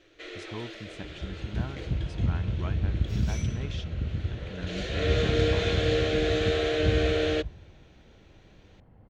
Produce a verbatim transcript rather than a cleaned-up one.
His whole conception of humanity sprang right out of the imagination and can only be identified.